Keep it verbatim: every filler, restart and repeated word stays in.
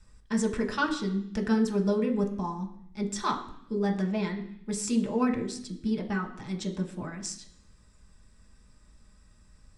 As a precaution, the guns were loaded with ball, and Top, who led the van, received orders to beat about the edge of the forest.